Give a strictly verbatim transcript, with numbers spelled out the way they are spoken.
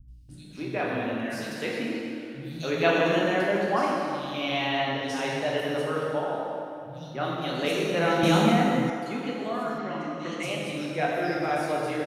We've got women in their six sixties, and we've got women in there in their twenties, and I said it in the first call. Young, you know, ladies that are on the young end, you can learn from from Nancy, who's got thirty-five plus years